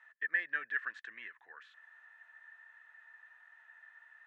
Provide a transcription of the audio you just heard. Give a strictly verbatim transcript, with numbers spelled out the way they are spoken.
It made no difference to me, of course.